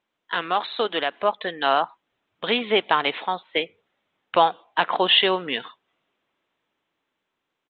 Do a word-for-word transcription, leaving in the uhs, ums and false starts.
Un morceau de la porte nord, brisé par les Français, pend accroché au mur.